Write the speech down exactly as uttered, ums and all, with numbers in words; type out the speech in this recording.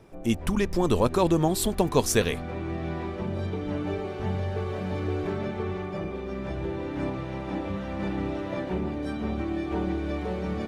Et tous les points de raccordement sont encore serrés.